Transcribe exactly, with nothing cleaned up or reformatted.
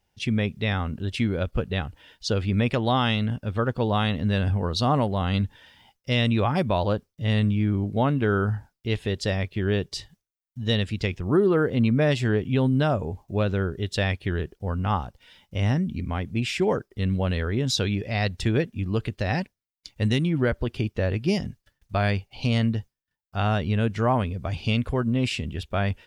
that you make down, that you uh, put down. So if you make a line, a vertical line, and then a horizontal line, and you eyeball it, and you wonder if it's accurate, then if you take the ruler and you measure it, you'll know whether it's accurate or not. And you might be short in one area, so you add to it, you look at that, and then you replicate that again by hand, uh, you know, drawing it, by hand coordination, just by